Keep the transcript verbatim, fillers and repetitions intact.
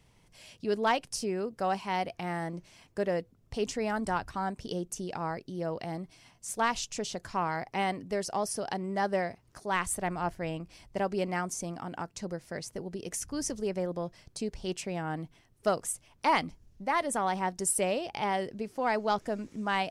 You would like to go ahead and go to patreon.com, P-A-T-R-E-O-N, slash Trisha Carr. And there's also another class that I'm offering that I'll be announcing on October first that will be exclusively available to Patreon folks. And that is all I have to say uh, before I welcome my